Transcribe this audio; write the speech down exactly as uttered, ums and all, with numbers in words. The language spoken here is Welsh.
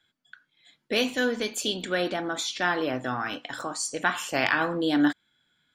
Beth oeddet ti'n dweud am Awstralia ddoe, achos efallai awn ni am ychydig.